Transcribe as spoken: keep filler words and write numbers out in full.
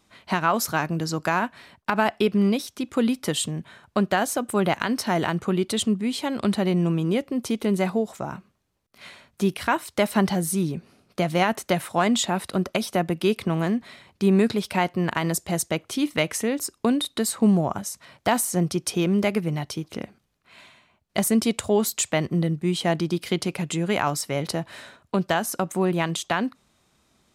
herausragende sogar, aber eben nicht die politischen, und das, obwohl der Anteil an politischen Büchern unter den nominierten Titeln sehr hoch war. Die Kraft der Fantasie, der Wert der Freundschaft und echter Begegnungen, die Möglichkeiten eines Perspektivwechsels und des Humors, das sind die Themen der Gewinnertitel. Es sind die trostspendenden Bücher, die die Kritikerjury auswählte, und das, obwohl Jan Stant